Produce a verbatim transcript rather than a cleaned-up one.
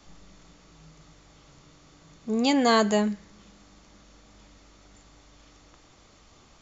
не надо